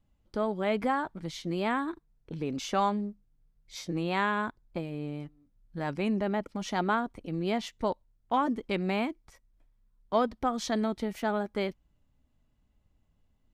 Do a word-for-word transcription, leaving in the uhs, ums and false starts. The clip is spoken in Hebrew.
אותו רגע ושנייה לנשום, שנייה אה, להבין באמת, כמו שאמרת, אם יש פה עוד אמת, עוד פרשנות שאפשר לתת,